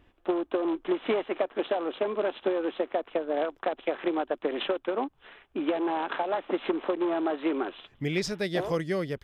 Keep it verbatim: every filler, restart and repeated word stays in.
που τον πλησίασε κάποιος άλλος έμβορας, το έδωσε κάποια, κάποια χρήματα περισσότερο για να χαλάσει τη συμφωνία μαζί μας. Μιλήσατε για χωριό, για